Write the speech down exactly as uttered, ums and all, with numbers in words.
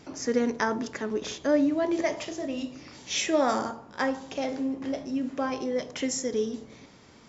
so then I'll become rich. Oh, you want electricity? Sure, I can let you buy electricity.